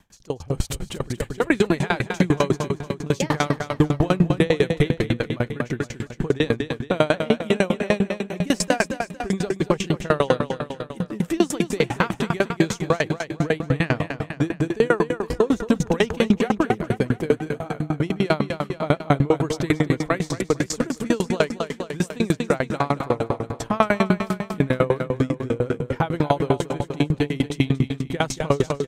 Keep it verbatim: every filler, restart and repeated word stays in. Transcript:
still host of Jeopardy. Jeopardy's only had two hosts, unless you count the one day of taping that Mike Richards put in. Uh, you know, and, and I guess that, that brings up the question, Carolyn. It, it feels like they have to get this right right now. That they are close to breaking Jeopardy, I think. That, uh, maybe I'm, I'm, I'm overstating the crisis, but it sort of feels like this thing is dragged on for a long time. You know, the, the, having all those fifteen to eighteen guest hosts